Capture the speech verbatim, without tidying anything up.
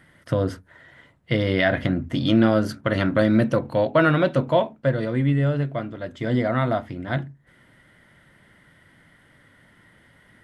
Todos eh, argentinos. Por ejemplo, a mí me tocó, bueno, no me tocó, pero yo vi videos de cuando las Chivas llegaron a la final.